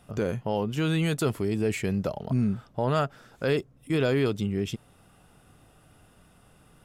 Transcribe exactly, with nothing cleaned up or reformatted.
对，哦，就是因为政府也一直在宣导嘛，嗯，哦，那哎、欸、越来越有警觉性。